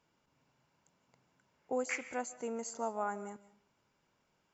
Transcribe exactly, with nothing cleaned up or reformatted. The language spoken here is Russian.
оси простыми словами